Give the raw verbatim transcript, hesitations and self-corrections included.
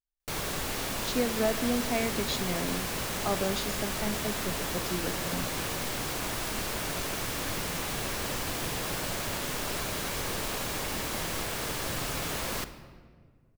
She has read the entire dictionary, although she sometimes has difficulty listening.